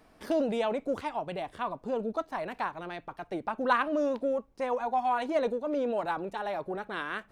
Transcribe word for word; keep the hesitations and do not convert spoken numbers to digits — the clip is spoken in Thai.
ครึ่งเดียวนี่กูแค่ออกไปแดกข้าวกับเพื่อนกูก็ใส่หน้ากากอนามัยปกติปะกูล้างมือกูเจลแอลกอฮอล์อะไรเหี้ยอะไรกูก็มีหมดอ่ะมึงจะอะไรกับกูนักหนา